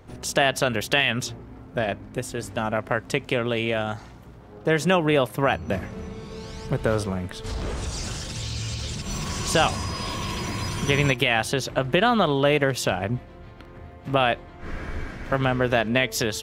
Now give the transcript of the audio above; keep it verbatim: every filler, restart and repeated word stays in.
Stats understands that this is not a particularly, uh... there's no real threat there with those links. So, getting the gas is a bit on the later side, but remember that Nexus